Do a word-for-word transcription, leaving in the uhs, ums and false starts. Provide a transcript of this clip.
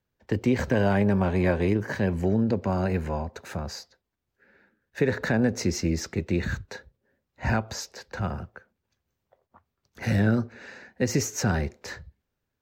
Der Dichter Rainer Maria Rilke wunderbar in Wort gefasst. Vielleicht kennen Sie sein Gedicht Herbsttag. Herr, es ist Zeit.